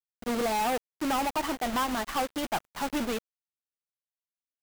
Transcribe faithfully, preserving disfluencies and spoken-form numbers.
ดูแล้วคือน้องมันก็ทำกันบ้านมาเท่าที่แบบเท่าที่บรีฟ